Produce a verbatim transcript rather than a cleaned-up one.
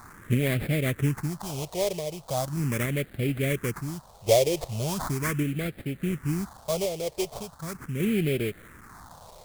હું આશા રાખું છું કે એકવાર મારી કારની મરામત થઈ જાય પછી ગેરેજ મો સેવા બિલમાં ખેતીથી અને અનપેક્ષિત ખર્ચ નહીં ઉમેરે.